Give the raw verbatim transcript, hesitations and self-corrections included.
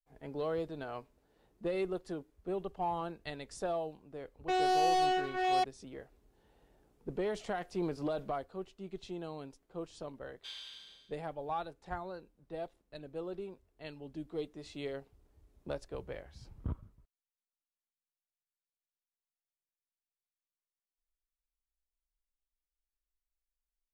and Gloria Deneau, they look to build upon and excel their, with their goals and dreams for this year. The Bears track team is led by Coach DiGuccino and Coach Sundberg. They have a lot of talent, depth, and ability, and will do great this year. Let's go Bears.